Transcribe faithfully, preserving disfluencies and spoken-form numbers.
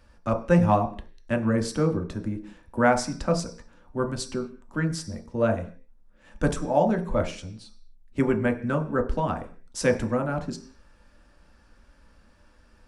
Up they hopped and raced over to the grassy tussock where Mister Greensnake lay. But to all their questions, he would make no reply, save to run out his